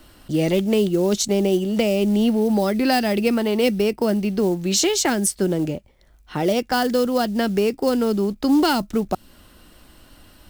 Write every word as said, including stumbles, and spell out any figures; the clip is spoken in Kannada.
ಎರಡನೇ ಯೋಚನೆನೇ ಇಲ್ಲದೆ ನೀವು ಮಾಡ್ಯುಲರ್ ಅಡುಗೆ ಮನೆನೇ ಬೇಕು ಅಂದಿದ್ದು ವಿಶೇಷ ಅನಿಸ್ತು ನನಗೆ. ಹಳೆ ಕಾಲದವರು ಅದನ್ನ ಬೇಕು ಅನ್ನೋದು ತುಂಬ ಅಪರೂಪ.